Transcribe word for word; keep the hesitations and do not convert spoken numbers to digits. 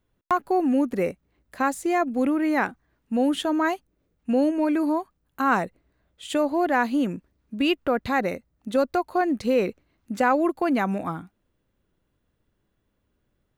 ᱱᱚᱣᱟ ᱠᱚ ᱢᱩᱫᱽᱨᱮ ᱠᱷᱟᱥᱤᱭᱟ ᱵᱩᱨᱩ ᱨᱮᱭᱟᱜ ᱢᱳᱣᱥᱚᱢᱟᱭ, ᱢᱳᱣᱢᱚᱞᱩᱦ ᱟᱨ ᱥᱳᱦᱚᱨᱟᱨᱤᱢ ᱵᱤᱨ ᱴᱚᱴᱷᱟ ᱨᱮ ᱡᱚᱛᱚ ᱠᱷᱚᱱ ᱰᱷᱮᱨ ᱡᱟᱹᱣᱩᱲ ᱠᱚ ᱧᱟᱢᱚᱜᱼᱟ ᱾